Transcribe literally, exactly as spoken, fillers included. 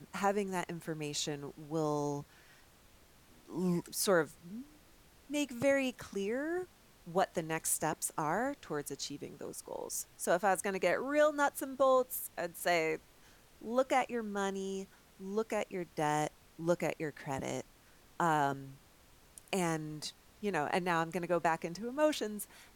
having that information will l- sort of make very clear what the next steps are towards achieving those goals. So if I was going to get real nuts and bolts, I'd say, look at your money, look at your debt, look at your credit. Um, and, you know, and now I'm going to go back into emotions